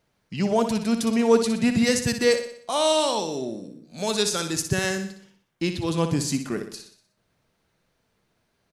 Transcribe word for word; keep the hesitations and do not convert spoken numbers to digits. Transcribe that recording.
You want to do to me what you did yesterday? Oh, Moses understand it was not a secret.